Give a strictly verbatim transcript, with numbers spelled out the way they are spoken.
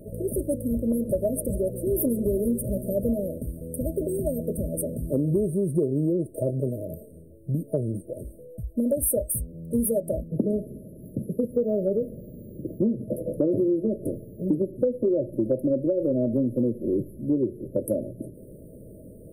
This is accompanied the rest of your chosen ingredients in a carbonara. Take a beer appetizer. And this is the real carbonara. The only one. Number six, risotto. Is this it already? Hmm, that is a risotto. It's a special recipe that my brother and I bring from Italy. It's delicious, I promise.